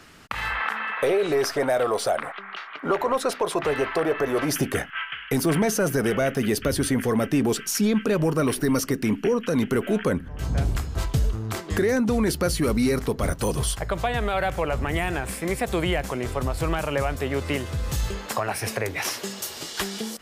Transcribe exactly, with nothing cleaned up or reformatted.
Él es Genaro Lozano. Lo conoces por su trayectoria periodística. En sus mesas de debate y espacios informativos siempre aborda los temas que te importan y preocupan, creando un espacio abierto para todos. Acompáñame ahora por las mañanas. Inicia tu día con la información más relevante y útil con las estrellas.